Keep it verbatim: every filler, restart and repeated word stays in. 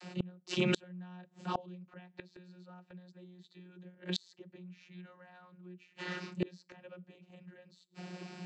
you know, teams are not holding practices as often as they used to. They're skipping shoot around, which is kind of a big hindrance.